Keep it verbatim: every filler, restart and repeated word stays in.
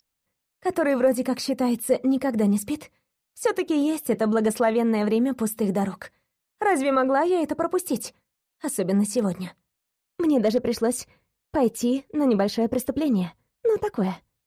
который вроде как считается никогда не спит, все-таки есть это благословенное время пустых дорог. Разве могла я это пропустить? Особенно сегодня. Мне даже пришлось пойти на небольшое преступление. Ну, такое.